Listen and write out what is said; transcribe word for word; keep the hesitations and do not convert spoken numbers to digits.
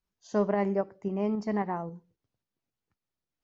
Sobre el lloctinent general.